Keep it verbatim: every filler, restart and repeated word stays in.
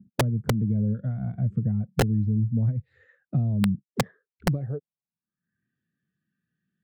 why they've come together. Uh, I forgot the reason why. Um, but her